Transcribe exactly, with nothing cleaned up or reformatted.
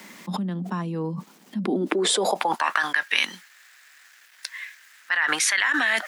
ako ng payo na buong puso ko pong tatanggapin. Maraming salamat!